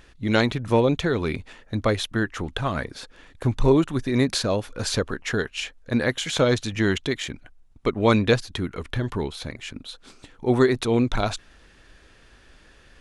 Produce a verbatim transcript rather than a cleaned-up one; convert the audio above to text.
united voluntarily and by spiritual ties, composed within itself a separate church, and exercised a jurisdiction, but one destitute of temporal sanctions, over its own past